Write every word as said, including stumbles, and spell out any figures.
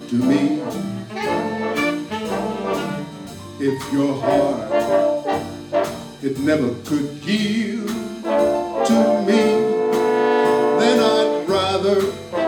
to me. If your heart, it never could yield to me, then I'd rather